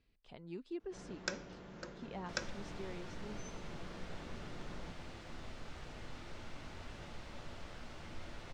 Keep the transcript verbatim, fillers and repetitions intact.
Can you keep a secret? He asked mysteriously.